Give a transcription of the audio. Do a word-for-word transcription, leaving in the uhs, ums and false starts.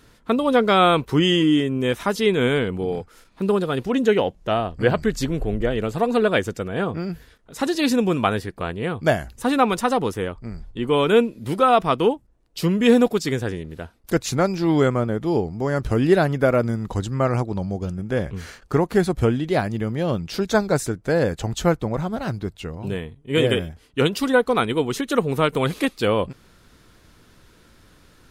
한동훈 장관 부인의 사진을 뭐 한동훈 장관이 뿌린 적이 없다. 왜 음. 하필 지금 공개한 이런 설왕설래가 있었잖아요. 음. 사진 찍으시는 분 많으실 거 아니에요. 네. 사진 한번 찾아보세요. 음. 이거는 누가 봐도 준비해놓고 찍은 사진입니다. 그러니까 지난주에만 해도 뭐 그냥 별일 아니다라는 거짓말을 하고 넘어갔는데 음. 그렇게 해서 별일이 아니려면 출장 갔을 때 정치활동을 하면 안 됐죠. 네. 이거 네. 연출이 할 건 아니고 뭐 실제로 봉사활동을 했겠죠.